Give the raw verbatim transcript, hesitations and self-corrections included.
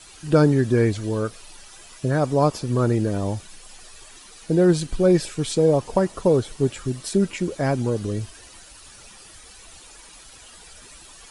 done your day's work and have lots of money now, and there is a place for sale quite close which would suit you admirably.